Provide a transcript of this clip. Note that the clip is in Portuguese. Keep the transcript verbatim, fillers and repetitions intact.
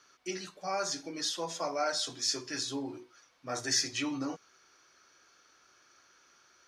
Ele quase começou a falar sobre seu tesouro, mas decidiu não.